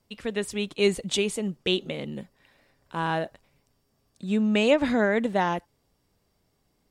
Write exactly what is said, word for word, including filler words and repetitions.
For this week is Jason Bateman. Uh, you may have heard that